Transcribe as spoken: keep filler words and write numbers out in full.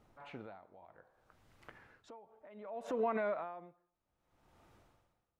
capture that water. So, and you also want to um,